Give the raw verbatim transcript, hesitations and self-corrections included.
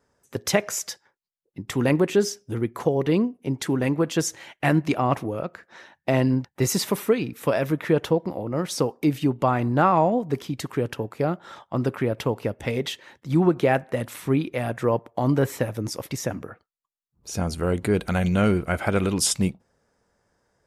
the text in two languages, the recording in two languages, and the artwork. And this is for free for every Creatoken owner. So if you buy now the key to Creatopia on the Creatopia page, you will get that free airdrop on the seventh of December. Sounds very good. And I know I've had a little sneak